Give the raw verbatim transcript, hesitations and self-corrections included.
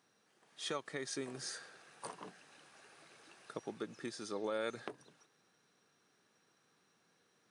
shell casings, a couple big pieces of lead.